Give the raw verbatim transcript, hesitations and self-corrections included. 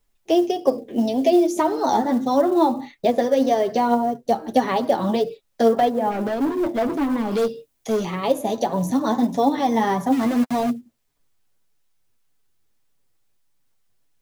cái cái cục những cái sống ở thành phố đúng không? Giả sử bây giờ cho cho cho Hải chọn đi, từ bây giờ đến đến sau này đi, thì Hải sẽ chọn sống ở thành phố hay là sống ở nông thôn?